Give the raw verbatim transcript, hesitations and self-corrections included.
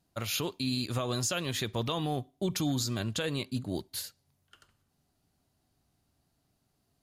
marszu i wałęsaniu się po domu uczuł zmęczenie i głód.